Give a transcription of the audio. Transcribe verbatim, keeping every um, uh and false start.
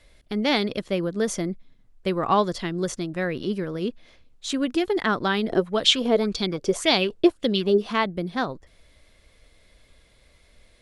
And then, if they would listen, they were all the time listening very eagerly, she would give an outline of what she had intended to say if the meeting had been held.